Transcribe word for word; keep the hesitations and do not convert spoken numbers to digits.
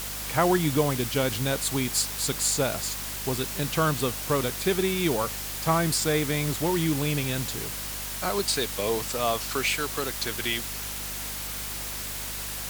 How are you going to judge NetSuite's success? Was it in terms of productivity or time savings? What were you leaning into? I would say both. Uh, for sure, productivity.